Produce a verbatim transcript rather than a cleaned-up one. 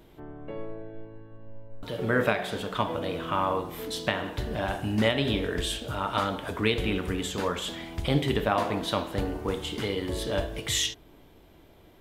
Mirvex as a company have spent uh, many years uh, and a great deal of resource into developing something which is uh, extremely